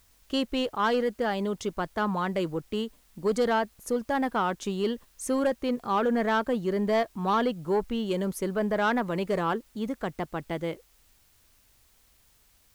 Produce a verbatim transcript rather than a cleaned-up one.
கி.பி. ஆயிரத்து ஐநூற்றி பத்தாம் ஆண்டை ஒட்டி குஜராத் சுல்தானக ஆட்சியில் சூரத்தின் ஆளுநராக இருந்த மாலிக் கோபி எனும் செல்வந்தரான வணிகரால் இது கட்டப்பட்டது.